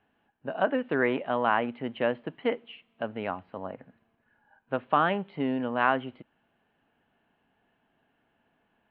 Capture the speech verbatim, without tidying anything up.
The other three allow you to adjust the pitch of the oscillator. The fine tune allows you to